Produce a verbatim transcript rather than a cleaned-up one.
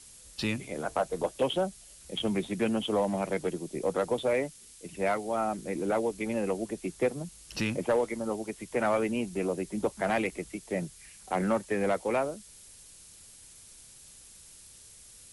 sí. que es la parte costosa, eso en principio no se lo vamos a repercutir. Otra cosa es ese agua, el, el agua que viene de los buques cisterna, sí. ese agua que viene de los buques cisterna va a venir de los distintos canales que existen al norte de la colada,